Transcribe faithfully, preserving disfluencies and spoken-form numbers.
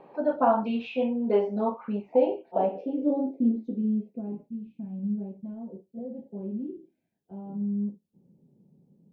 For the foundation, there's no creasing. My T-zone seems to be slightly shiny right now. It's a little bit oily. Um,